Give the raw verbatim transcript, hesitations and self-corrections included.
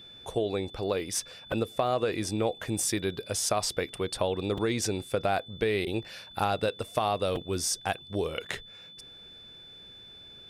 calling police, and the father is not considered a suspect, we're told, and the reason for that being uh, that the father was at work.